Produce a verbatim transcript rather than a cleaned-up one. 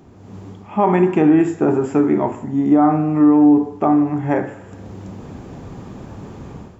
how many calories does a serving of Yang Rou Tang have